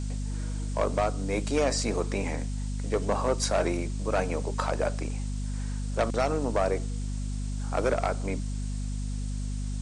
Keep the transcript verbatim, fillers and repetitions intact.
और बाद नेकियां ऐसी होती हैं कि जो बहुत सारी बुराइयों को खा जाती हैं। रमजानुल मुबारक अगर आदमी